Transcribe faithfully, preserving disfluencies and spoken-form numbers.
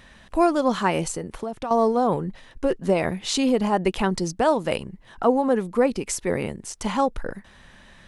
Poor little Hyacinth, left all alone, but there she had had the Countess Belvane, a woman of great experience, to help her.